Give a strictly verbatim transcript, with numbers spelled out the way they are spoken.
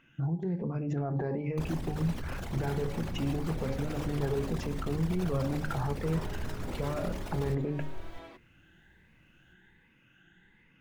हाँ, तो ये तुम्हारी जवाबदारी है कि तुम जाकर के चीज़ों को पर्सनल अपने लेवल पे चेक करो कि गवर्नमेंट कहाँ पे क्या अमेंडमेंट